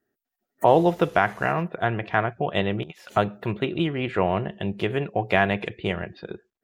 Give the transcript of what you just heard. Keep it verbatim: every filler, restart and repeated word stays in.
All of the backgrounds and mechanical enemies are completely redrawn and given organic appearances.